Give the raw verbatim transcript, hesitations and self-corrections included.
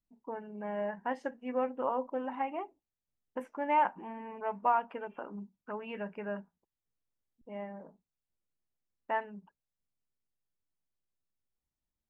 تكون آه، خشب دي برضو اه كل حاجة، بس تكون هي مربعة كده ط- طويلة كده يعني. ستاند.